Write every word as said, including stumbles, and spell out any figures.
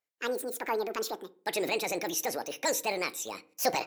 A nic, nic, spokojnie, był pan świetny. Po czym wręcza Zenkowi sto złotych. Konsternacja. Super.